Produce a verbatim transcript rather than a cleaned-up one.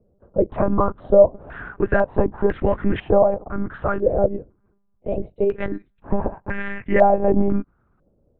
like ten months. So with that said, Chris, welcome to the show. I, I'm excited to have you. Thanks, Steven. Yeah, I mean,